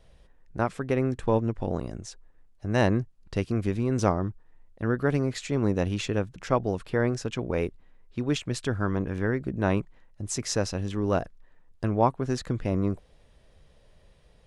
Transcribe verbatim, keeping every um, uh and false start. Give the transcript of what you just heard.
not forgetting the twelve Napoleons, and then taking Vivian's arm, and regretting extremely that he should have the trouble of carrying such a weight, he wished Mister Hermann a very good night and success at his roulette, and walked with his companion